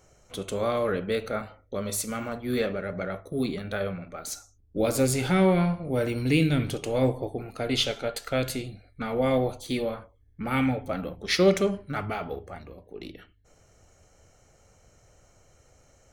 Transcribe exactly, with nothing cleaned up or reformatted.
Watoto wao Rebeka wamesimama juu ya barabara kuu iendayo Mombasa. Wazazi hawa walimlinda mtoto wao kwa kumkalisha katikati, na wao wakiwa mama upande wa kushoto na baba upande wa kulia.